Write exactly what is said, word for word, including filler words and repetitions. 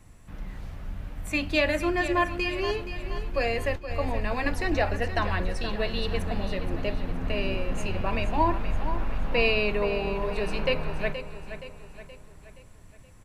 Si quieres un Smart T V, puede ser como una buena opción, ya pues el tamaño si lo eliges como según te, te sirva mejor, pero yo sí te